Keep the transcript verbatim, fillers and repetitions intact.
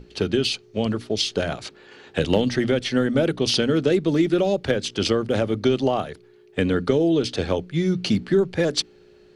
to this wonderful staff. At Lone Tree Veterinary Medical Center, they believe that all pets deserve to have a good life, and their goal is to help you keep your pets